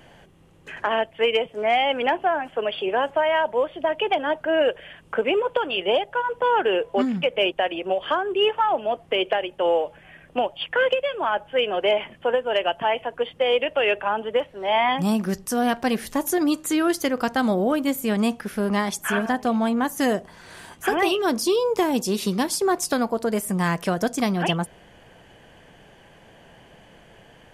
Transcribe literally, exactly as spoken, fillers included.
暑いですね。皆さんその日傘や帽子だけでなく首元に冷感タオルをつけていたり、うん、もうハンディファンを持っていたりと、もう日陰でも暑いのでそれぞれが対策しているという感じですね。ね、グッズはやっぱりふたつみっつ用意している方も多いですよね。工夫が必要だと思います、はい、さて今、はい、深大寺東町とのことですが、今日はどちらにお邪魔、はい